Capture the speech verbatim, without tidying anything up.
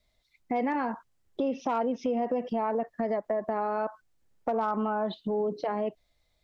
है ना, कि सारी सेहत का ख्याल रखा जाता था, परामर्श हो चाहे